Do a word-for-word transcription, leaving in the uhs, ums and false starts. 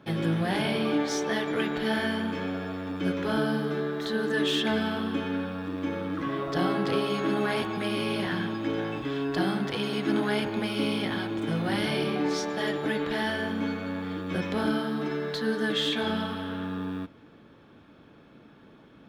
And the waves that repel the boat to the shore don't even wake me up, don't even wake me up. The waves that repel the boat to the shore.